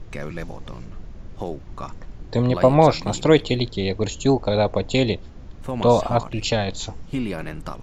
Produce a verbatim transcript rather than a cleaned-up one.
käy levoton. Houkka. Ты мне поможешь, настрой телеки. Я грустил, когда по теле, то отключается. Hiljainen talo.